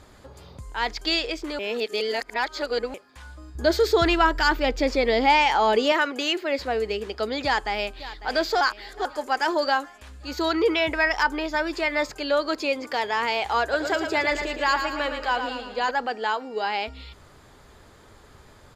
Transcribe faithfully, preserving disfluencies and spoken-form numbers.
आज के इस न्यूज़ दोस्तों सोनी वाह काफी अच्छा चैनल है और ये हम डी फ्रेश पर भी देखने को मिल जाता है। और दोस्तों आपको पता होगा कि सोनी नेटवर्क अपने सभी चैनल्स के लोगो चेंज कर रहा है और उन सभी चैनल्स के ग्राफिक में भी काफी ज्यादा बदलाव हुआ है।